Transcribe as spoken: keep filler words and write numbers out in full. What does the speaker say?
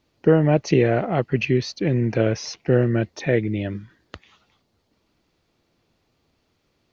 Spermatia are produced in the spermatangium.